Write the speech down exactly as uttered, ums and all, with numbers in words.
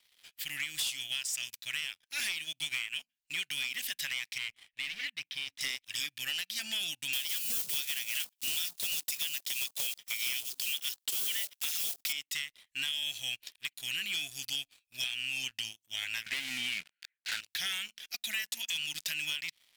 bũrũri ũcio wa South Korea aheirwo ngoga ĩno nĩ ũndũ wa irebeta rĩake rĩrĩa andĩkĩte rĩoimboranagia maũndũ marĩa mũndũ ageragĩra ma kũmũtiga na kĩmako gĩa gũtũma atũũre ahokete na oho rĩkonania ũhũthũ wa mũndũ wa na thĩinĩ. Han Kang akoretwo e mũrutani wa